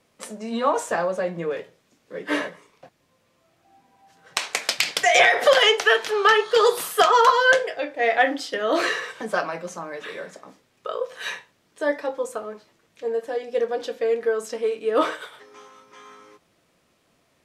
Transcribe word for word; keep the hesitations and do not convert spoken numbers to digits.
You know how sad was I knew it right there. The Airplanes, that's Michael's song! Okay, I'm chill. Is that Michael's song or is it your song? Both. It's our couple song. And that's how you get a bunch of fangirls to hate you.